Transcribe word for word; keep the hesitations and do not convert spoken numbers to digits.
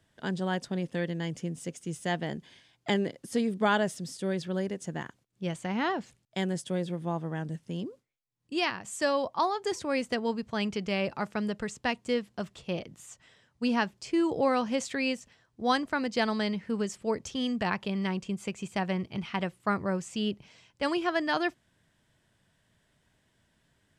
on July twenty-third in nineteen sixty-seven. And so you've brought us some stories related to that. Yes, I have. And the stories revolve around a theme? Yeah. So all of the stories that we'll be playing today are from the perspective of kids. We have two oral histories, one from a gentleman who was fourteen back in nineteen sixty-seven and had a front row seat. Then we have another